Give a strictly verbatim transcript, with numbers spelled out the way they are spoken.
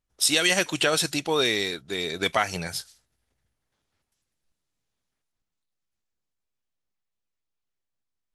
Sí habías escuchado ese tipo de, de, de páginas.